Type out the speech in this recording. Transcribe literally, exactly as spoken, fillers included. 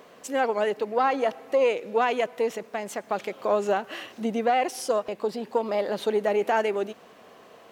Signora, come ha detto, guai a te, guai a te se pensi a qualche cosa di diverso, e così come la solidarietà, devo dire,